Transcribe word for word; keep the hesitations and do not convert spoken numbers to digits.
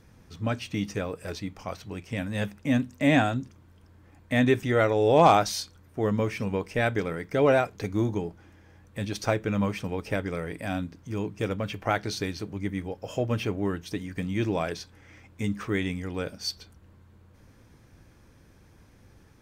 as much detail as he possibly can. And if, and, and, and if you're at a loss for emotional vocabulary, go out to Google and just type in emotional vocabulary, and you'll get a bunch of practice aids that will give you a whole bunch of words that you can utilize in creating your list.